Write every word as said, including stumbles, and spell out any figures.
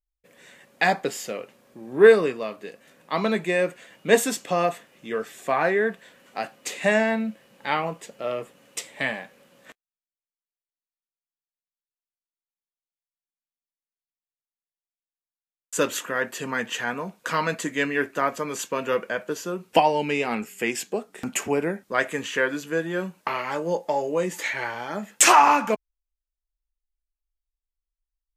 episode. Really loved it. I'm going to give Missus Puff, You're Fired, a ten out of ten. Subscribe to my channel. Comment to give me your thoughts on the SpongeBob episode. Follow me on Facebook, on Twitter. Like and share this video. I will always have Tog